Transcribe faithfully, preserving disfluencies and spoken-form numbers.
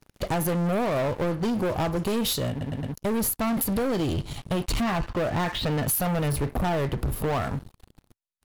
as a moral or legal obligation, a responsibility, a task or action that someone is required to perform.